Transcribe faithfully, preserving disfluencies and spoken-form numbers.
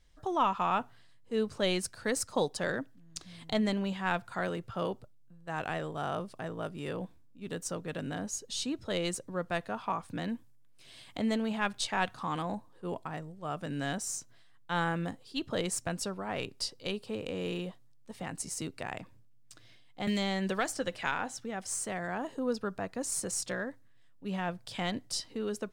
Palaha, who plays Chris Coulter. Mm-hmm. And then we have Carly Pope, that I love. I love you. You did so good in this. She plays Rebecca Hoffman. And then we have Chad Connell, who I love in this. Um, he plays Spencer Wright, a k a the fancy suit guy. And then the rest of the cast, we have Sarah, who is Rebecca's sister. We have Kent, who is the